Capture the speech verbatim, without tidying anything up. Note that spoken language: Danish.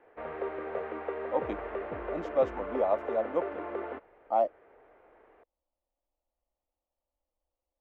Okay. Andet spørgsmål, vi har haft, det er at lukke den. Nej.